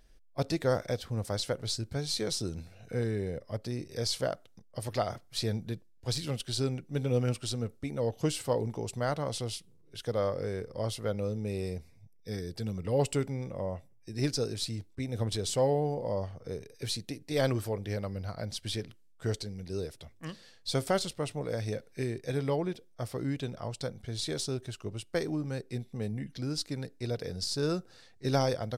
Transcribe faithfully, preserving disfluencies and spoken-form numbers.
Og det gør, at hun har faktisk svært ved at sidde på passagersiden. Øh, og det er svært at forklare, siger han, lidt præcis, hvor hun skal sidde, men det er noget med, at hun skal sidde med ben over kryds for at undgå smerter, og så skal der øh, også være noget med, øh, det er noget med lårstøtten, og i det hele taget, jeg vil sige, benene kommer til at sove, og øh, jeg vil sige, det, det er en udfordring det her, når man har en speciel kørestilling, man leder efter. Mm. Så første spørgsmål er her, øh, er det lovligt at forøge den afstand, passagersædet kan skubbes bagud med, enten med en ny glideskinne eller et andet sæde, eller har I andre